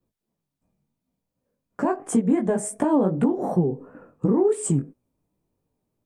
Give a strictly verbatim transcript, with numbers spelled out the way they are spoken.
Как тебе достало духу, Руси?